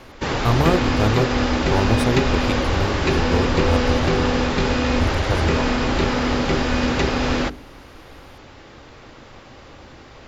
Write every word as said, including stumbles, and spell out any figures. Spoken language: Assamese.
আমাৰ দোকানত কৰ্মচাৰী প্ৰশিক্ষণৰ সুযোগৰ অভাৱ থকাটো হতাশাজনক।